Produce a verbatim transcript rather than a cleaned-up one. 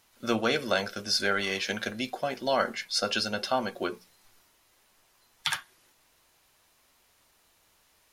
The wavelength of this variation could be quite large, such as an atomic width.